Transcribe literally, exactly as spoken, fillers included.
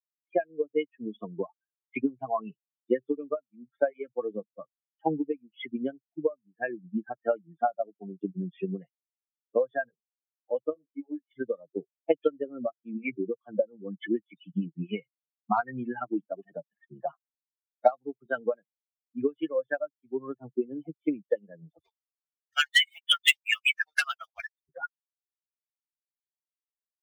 피하는 것에 중요성과 지금 상황이 옛 소련과 미국 사이에 벌어졌던 천구백육십이 년 쿠바 미사일 위기 사태와 유사하다고 보는지 묻는 질문에 러시아는 어떤 기후를 치르더라도 핵전쟁을 막기 위해 노력한다는 원칙을 지키기 위해 많은 일을 하고 있다고 대답했습니다. 라브로프 장관은 이것이 러시아가 기본으로 삼고 있는 핵심 입장이라면서도 현재 핵전쟁 위험이 상당하다고 말했습니다.